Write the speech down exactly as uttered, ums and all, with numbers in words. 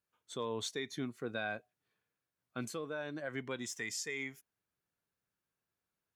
So stay tuned for that. Until then, everybody stay safe.